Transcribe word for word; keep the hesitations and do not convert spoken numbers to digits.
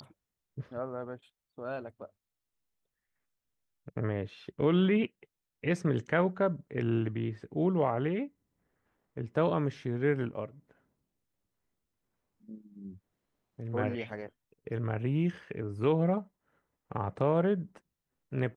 يلا يا باشا سؤالك بقى. ماشي، قول لي اسم الكوكب اللي بيقولوا عليه التوأم الشرير للأرض. مم. قول لي المريخ حاجات. المريخ، الزهرة، عطارد، نبتون.